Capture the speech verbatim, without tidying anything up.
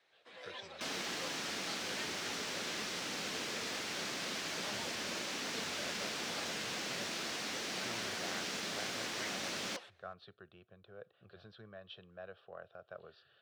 Gone super deep into it. Okay. But since we mentioned metaphor, I thought that was